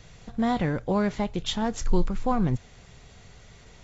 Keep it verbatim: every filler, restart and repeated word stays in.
matter or affect the child's school performance.